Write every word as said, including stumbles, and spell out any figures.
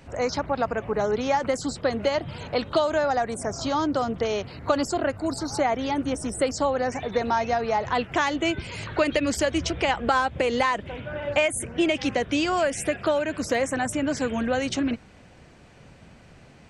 Hecha por la Procuraduría de suspender el cobro de valorización, donde con esos recursos se harían dieciséis obras de malla vial. Alcalde, cuénteme, usted ha dicho que va a apelar. ¿Es inequitativo este cobro que ustedes están haciendo según lo ha dicho el ministro?